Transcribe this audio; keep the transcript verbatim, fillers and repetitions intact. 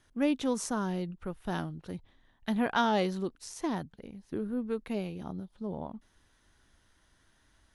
Rachel sighed profoundly, and her eyes looked sadly through her bouquet on the floor.